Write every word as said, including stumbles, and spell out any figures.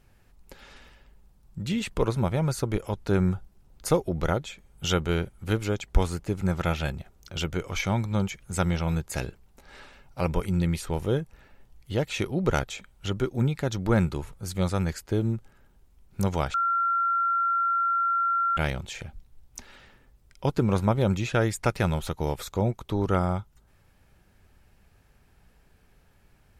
Dziś porozmawiamy sobie o tym, co ubrać, żeby wywrzeć pozytywne wrażenie, żeby osiągnąć zamierzony cel. Albo innymi słowy, jak się ubrać, żeby unikać błędów związanych z tym, no właśnie, grając się. O tym rozmawiam dzisiaj z Tatianą Sokołowską, która